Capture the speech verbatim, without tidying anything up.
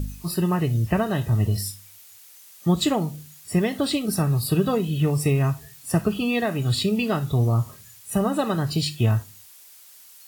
とするまでに至らないためです。もちろん、セメントシングさんの鋭い批評性や作品選びの審美眼等は、様々な知識や